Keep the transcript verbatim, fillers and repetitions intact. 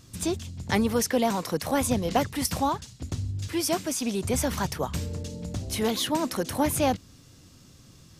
Un niveau scolaire entre troisième et bac plus trois? Plusieurs possibilités s'offrent à toi. Tu as le choix entre trois C A P